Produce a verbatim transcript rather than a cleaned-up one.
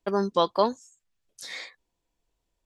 un poco.